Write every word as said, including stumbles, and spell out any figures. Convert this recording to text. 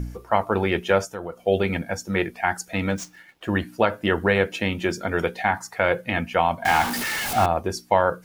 to properly adjust their withholding and estimated tax payments to reflect the array of changes under the Tax Cut and Job Act. Uh, this far